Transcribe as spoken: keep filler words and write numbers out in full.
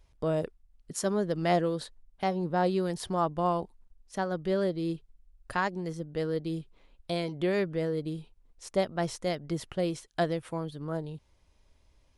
but some of the metals having value in small bulk, salability, cognizability, and durability step by step displaced other forms of money.